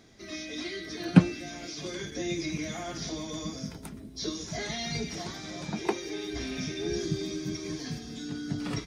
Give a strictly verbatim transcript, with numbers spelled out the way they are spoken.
So thank God.